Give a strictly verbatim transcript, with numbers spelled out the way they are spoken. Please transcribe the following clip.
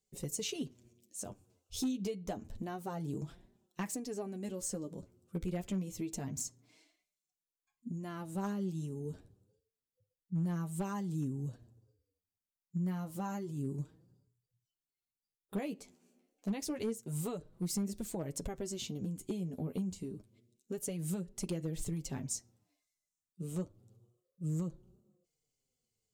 if it's a she. So, he did dump, navaliu. Accent is on the middle syllable. Repeat after me three times. Navaliu. Navaliu. Navaliu. Great. The next word is v. We've seen this before. It's a preposition. It means in or into. Let's say v together three times. V. V.